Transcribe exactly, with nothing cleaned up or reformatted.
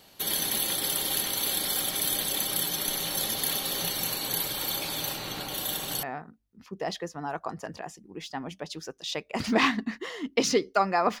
Futás közben arra koncentrálsz, hogy úristen, most becsúszott a seggedbe, és egy tangába